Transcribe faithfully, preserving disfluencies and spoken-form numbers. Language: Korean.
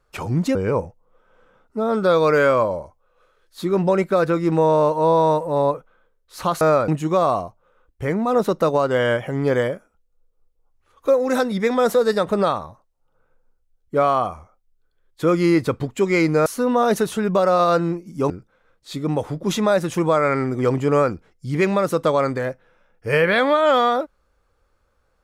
경제예요. 난다 그래요. 지금 보니까 저기 뭐 어 어 사상주가 백만 원 썼다고 하대 행렬에. 그럼 우리 한 이백만 원 써야 되지 않겠나? 야, 저기 저 북쪽에 있는 스마에서 출발한 영 지금 뭐 후쿠시마에서 출발하는 그 영주는 이백만 원 썼다고 하는데 이백만 원?